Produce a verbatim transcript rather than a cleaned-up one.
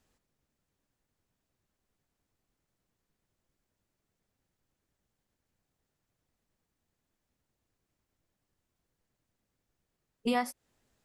Iya,